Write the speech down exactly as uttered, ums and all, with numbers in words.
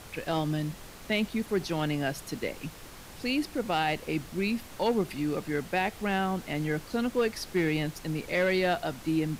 Doctor Ellman, thank you for joining us today. Please provide a brief overview of your background and your clinical experience in the area of D M